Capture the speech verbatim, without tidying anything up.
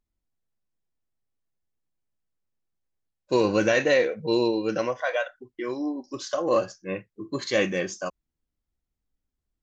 Pô, vou dar ideia, vou, vou dar uma cagada porque eu curto Star Wars, né? Eu curti a ideia de Star